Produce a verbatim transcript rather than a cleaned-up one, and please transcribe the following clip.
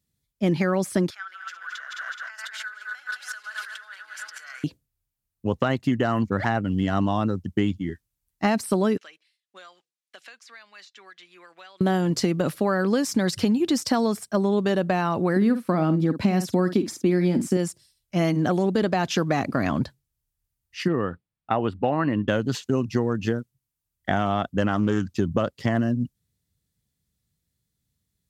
in Haralson County, Georgia. Pastor Shirley, thank you so much for joining us today. Well, thank you, Dawn, for having me. I'm honored to be here. Absolutely. Well, the folks around West Georgia you are well known to, but for our listeners, can you just tell us a little bit about where you're from, your past work experiences, and a little bit about your background? Sure. I was born in Douglasville, Georgia. Uh, then I moved to Buckhannon,